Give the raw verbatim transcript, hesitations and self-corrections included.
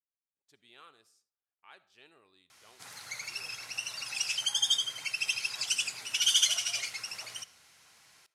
to be honest, I generally don't feel